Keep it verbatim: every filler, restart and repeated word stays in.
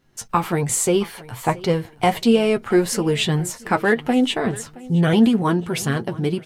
offering safe, effective, F D A-approved solutions covered by insurance. ninety-one percent of MIDI